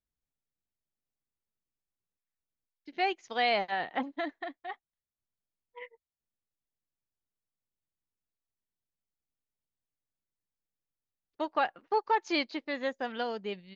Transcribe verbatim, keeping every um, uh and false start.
Tu fais exprès. euh. Pourquoi, pourquoi tu, tu faisais semblant au début?